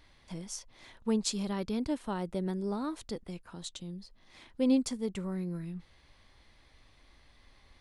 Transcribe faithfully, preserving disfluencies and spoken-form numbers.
when she had identified them and laughed at their costumes, went into the drawing room.